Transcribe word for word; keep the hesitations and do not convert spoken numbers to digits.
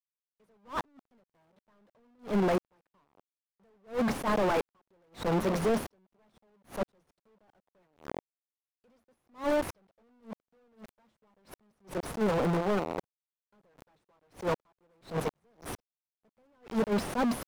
is a rotten cinnabar found only in Lake Baikal. The rogue satellite populations exist in thresholds such as Toba Aquarium. It is the smallest and only purely freshwater species of seal in the world. Other freshwater seal populations exist, but they are either subspecies